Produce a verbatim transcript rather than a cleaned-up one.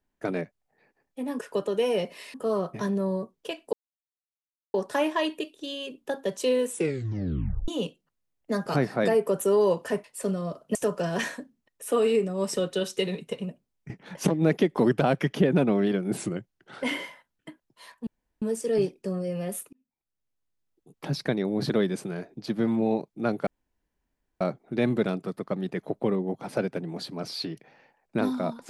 がね。で、なんかことで、なんか、あの、結構、大敗的だった中世に、なんか、はいはい。骸骨をか、その、とか、そういうのを象徴してるみたいな。そんな結構ダーク系なのを見るんですね。面白いと思います。確かに面白いですね。自分もなんかレンブラントとか見て心動かされたりもしますし、なんかあ